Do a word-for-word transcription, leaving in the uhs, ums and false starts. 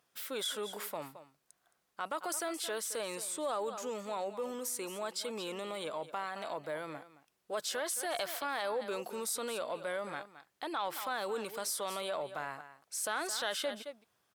free srogu fam. Abakosam kyerɛ sɛ nsuo a woduru ho a wobɛhunu sɛ mu akyɛ mienu no yɛ ɔbaa ne ɔbarima. Wɔkyerɛ sɛ ɛfa a ɛwɔ benkum so no yɛ ɔbarima, ɛna ɔfa a ɛwɔ nifa so no yɛ ɔbaa. Saa nsrahwɛ